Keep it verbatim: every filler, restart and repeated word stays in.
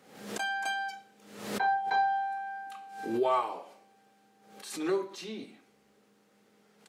Wow, it's note G.